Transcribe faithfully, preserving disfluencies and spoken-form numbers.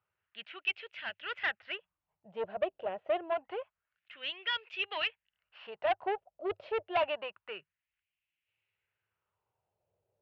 কিছু কিছু ছাত্রছাত্রী যেভাবে ক্লাসের মধ্যে চুইংগাম চিবোয় সেটা খুব কুৎসিত লাগে দেখতে।